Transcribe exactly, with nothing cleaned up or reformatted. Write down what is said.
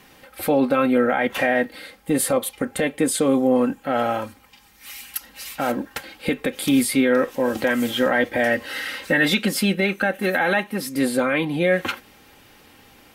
fold down your iPad. This helps protect it so it won't uh, uh, hit the keys here or damage your iPad. And as you can see, they've got the, I like this design here.